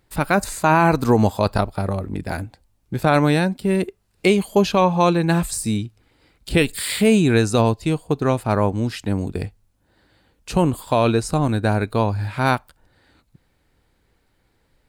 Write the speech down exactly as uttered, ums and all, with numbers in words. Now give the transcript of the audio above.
فقط فرد رو مخاطب قرار میدن. میفرمایند که ای خوشا حال نفسی که خیر ذاتی خود را فراموش نموده، چون خالصان درگاه حق